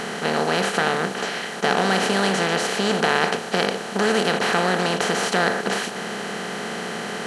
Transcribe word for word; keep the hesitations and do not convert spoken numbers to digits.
away from, that all my feelings are just feedback, it really empowered me to start